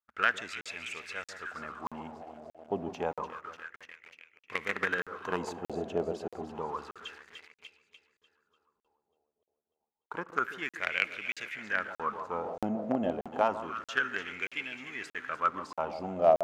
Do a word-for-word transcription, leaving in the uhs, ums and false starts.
place să se însoțească cu nebunii, o duce a cer. Proverbele treisprezece, versetul douăzeci. Cred că fiecare ar trebui să fim de acord că în unele cazuri cel de lângă tine nu este capabil să ajungă